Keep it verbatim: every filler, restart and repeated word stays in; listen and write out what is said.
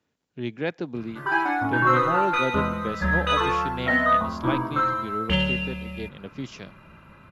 Regrettably, the memorial garden bears no official name and is likely to be relocated again in the future.